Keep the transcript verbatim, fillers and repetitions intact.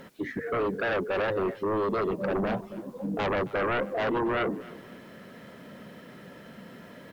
Ishusho igaragara hejuru irerekana abagabo ari bo